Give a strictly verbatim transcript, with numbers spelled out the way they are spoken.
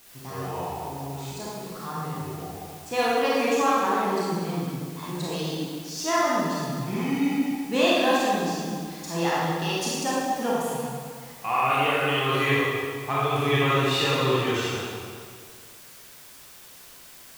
시작부터 감을. 제 얼굴에 대충한 감을 보여주는 바로 저희 시아버님이십니다. 왜 그러셨는지 저희 아버님께 직접 들어보세요. 아, 예, 안녕하세요. 방송 소개받은 시아버님이십니다.